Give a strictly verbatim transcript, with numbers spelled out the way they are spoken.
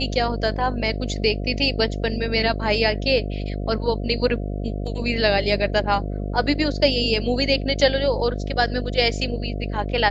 कि क्या होता था, मैं कुछ देखती थी बचपन में, मेरा भाई आके और वो अपनी वो मूवीज लगा लिया करता था। अभी भी उसका यही है, मूवी देखने चलो जो और उसके बाद में मुझे ऐसी मूवीज दिखा के